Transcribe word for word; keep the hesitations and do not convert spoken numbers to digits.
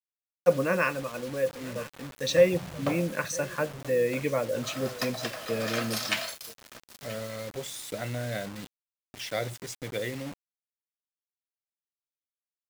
بناء على معلومات، انت شايف مين احسن حد يجي بعد انشيلوتي يمسك ريال مدريد؟ آه بص انا يعني مش عارف اسم بعينه،